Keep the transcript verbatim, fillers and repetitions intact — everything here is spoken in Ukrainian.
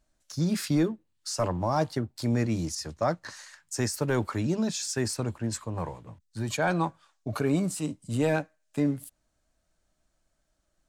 скіфів, сарматів, кімерійців, так? Це історія України чи це історія українського народу? Звичайно, українці є тим